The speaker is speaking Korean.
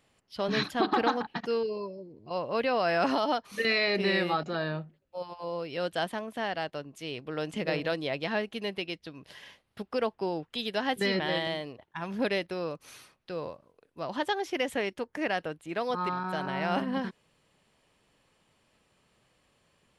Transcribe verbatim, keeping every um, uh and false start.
저는 참 그런 것도 어, 어려워요. 네, 네, 그, 맞아요. 어, 여자 상사라든지, 물론 제가 네, 이런 이야기 하기는 되게 좀 부끄럽고 웃기기도 네, 네. 하지만, 아무래도 또, 뭐 화장실에서의 토크라든지 이런 것들 있잖아요. 아,